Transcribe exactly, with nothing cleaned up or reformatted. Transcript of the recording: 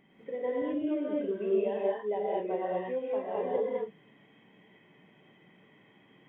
Su entrenamiento incluía la preparación para una